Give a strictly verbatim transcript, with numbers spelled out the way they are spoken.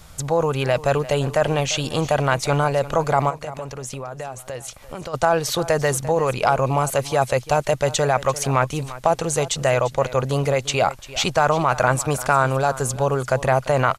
zborurile pe rute interne și internaționale programate pentru ziua de astăzi. În total, sute de zboruri ar urma să fie afectate pe cele aproximativ patruzeci de aeroporturi din Grecia. Și Tarom a transmis că a anulat zborul către Atena.